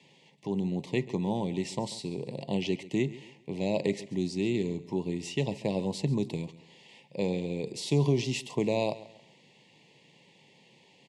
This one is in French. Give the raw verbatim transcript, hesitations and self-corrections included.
pour nous montrer comment l'essence injectée va exploser pour réussir à faire avancer le moteur. Euh, ce registre-là,